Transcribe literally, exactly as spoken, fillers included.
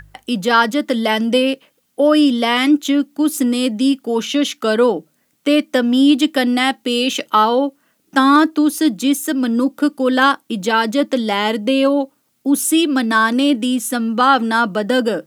इजाजत लैंदे होई लैन च घुसने दी कोशश करो ते तमीज कन्नै पेश आओ तां तुस जिस मनुक्ख कोला इजाजत लै'रदे ओ उस्सी मनाने दी संभावना बधग।